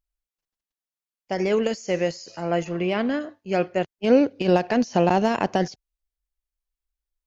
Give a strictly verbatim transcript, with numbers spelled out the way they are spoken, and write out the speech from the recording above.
Talleu les cebes a la juliana i el pernil i la cansalada a talls petits.